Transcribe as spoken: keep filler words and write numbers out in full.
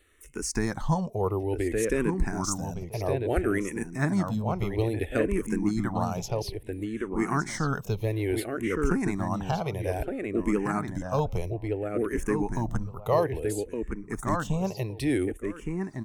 The stay-at-home order will the be extended past them, and are wondering if any of you would be willing to help if the need arises. Help if the need arises. We aren't sure if the venues we are planning on having it at will be allowed to be open, or if they will open regardless. If they will open, if they can and do, if they can and